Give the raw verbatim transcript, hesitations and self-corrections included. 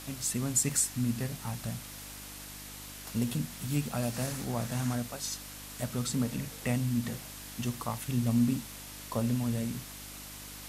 Point seven six metre आता है, लेकिन ये आ जाता है वो आता है हमारे पास अप्रोक्सीमेटली टेन मीटर, जो काफ़ी लंबी कॉलम हो जाएगी।